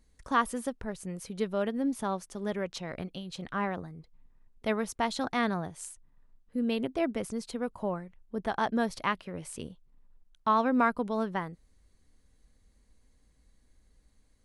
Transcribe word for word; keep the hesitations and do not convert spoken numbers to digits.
classes of persons who devoted themselves to literature in ancient Ireland. There were special annalists, who made it their business to record, with the utmost accuracy, all remarkable events